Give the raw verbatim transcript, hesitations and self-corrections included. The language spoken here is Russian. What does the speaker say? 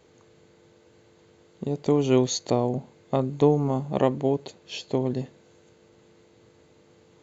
я тоже устал от дома работ что ли